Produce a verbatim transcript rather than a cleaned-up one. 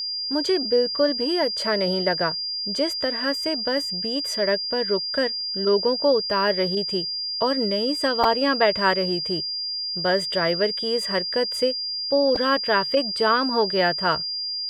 मुझे बिल्कुल भी अच्छा नहीं लगा जिस तरह से बस बीच सड़क पर रुककर लोगों को उतार रही थी और नई सवारियां बैठा रही थी। बस ड्राइवर की इस हरकत से पूरा ट्रैफिक जाम हो गया था।